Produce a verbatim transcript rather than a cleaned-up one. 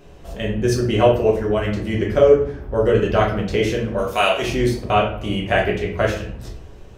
And this would be helpful if you're wanting to view the code or go to the documentation or file issues about the package in question.